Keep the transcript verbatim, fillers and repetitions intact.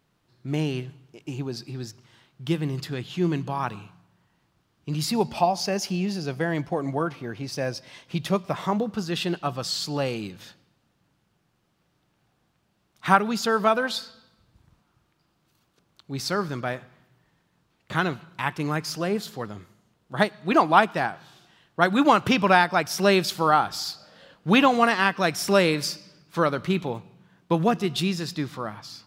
made, he was, he was given into a human body. And you see what Paul says? He uses a very important word here. He says, he took the humble position of a slave. How do we serve others? We serve them by kind of acting like slaves for them, right? We don't like that, right? We want people to act like slaves for us. We don't want to act like slaves for other people. But what did Jesus do for us?